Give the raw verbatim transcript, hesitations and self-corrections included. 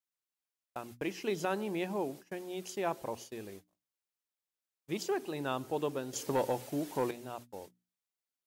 Tam prišli za ním jeho učeníci a prosili ho: Vysvetli nám podobenstvo o kúkoli na poli.